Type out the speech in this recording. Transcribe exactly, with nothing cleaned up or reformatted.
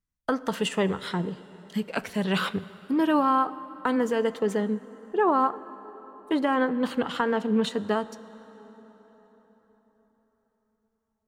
ألطف شوي مع حالي، هيك أكثر رحمة، إنه رواق، أنا زادت وزن، رواق، إيش دانا نخنق حالنا في المشدات.